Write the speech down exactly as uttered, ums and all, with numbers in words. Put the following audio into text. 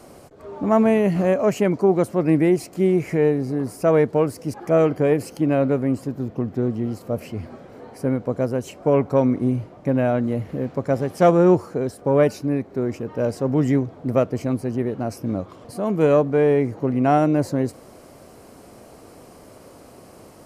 Mamy osiem kół gospodyń wiejskich z całej Polski. Karol Krajewski, Narodowy Instytut Kultury i Dziedzictwa Wsi. Chcemy pokazać Polkom i generalnie pokazać cały ruch społeczny, który się teraz obudził w dwa tysiące dziewiętnastym roku. Są wyroby kulinarne, są jest